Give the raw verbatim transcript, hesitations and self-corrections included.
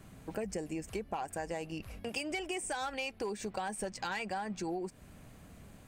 होकर जल्दी उसके पास आ जाएगी। किंजल के सामने तोशु का सच आएगा जो